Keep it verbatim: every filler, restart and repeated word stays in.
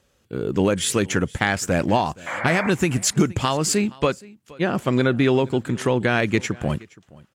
uh, the legislature to pass that law. I happen to think it's good policy, but yeah, if I'm going to be a local control guy, I get your point.